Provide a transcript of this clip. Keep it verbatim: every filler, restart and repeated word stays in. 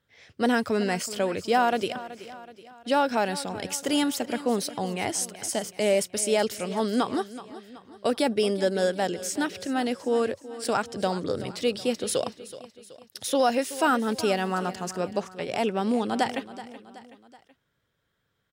Men han kommer mest troligt göra det. Jag har en sån extrem separationsångest, speciellt från honom. Och jag binder mig väldigt snabbt till människor så att de blir min trygghet och så. Så hur fan hanterar man att han ska vara borta i elva månader?